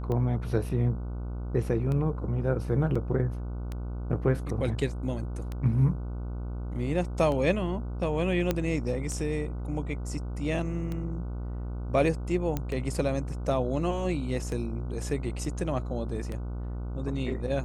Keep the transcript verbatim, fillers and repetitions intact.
come pues así desayuno, comida, cena, lo puedes, lo puedes En comer. cualquier momento. Ujú. Mira, está bueno, está bueno. Yo no tenía idea que se, como que existían varios tipos, que aquí solamente está uno y es el ese que existe nomás, como te decía. No tenía Sí. idea.